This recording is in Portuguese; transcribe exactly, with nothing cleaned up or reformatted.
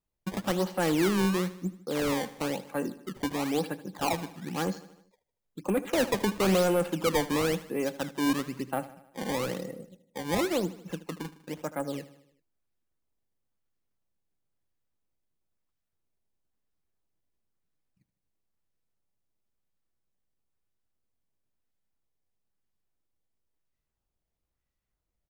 acabou saindo, é, teve uma moça aqui em casa e tudo mais. E como é que foi essa semana de Dia das Mães e a Catarina visitar? É, onde você ficou por sua casa mesmo?